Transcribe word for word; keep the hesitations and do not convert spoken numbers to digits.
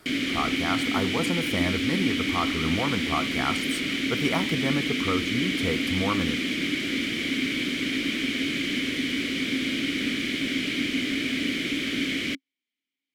podcast, I wasn't a fan of many of the popular Mormon podcasts, but the academic approach you take to Mormonism.